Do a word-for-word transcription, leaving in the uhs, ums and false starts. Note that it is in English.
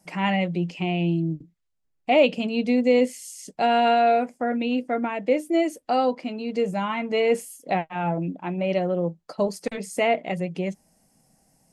kind of became, hey, can you do this uh, for me, for my business? Oh, can you design this? Um, I made a little coaster set as a gift